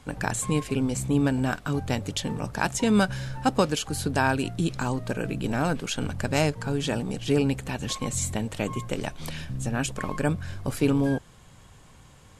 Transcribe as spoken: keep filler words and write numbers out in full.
Kasnije film je sniman na autentičnim lokacijama, a podršku su dali i autor originala Dušan Makavejev, kao i Želimir Žilnik, tadašnji asistent reditelja. Za naš program o filmu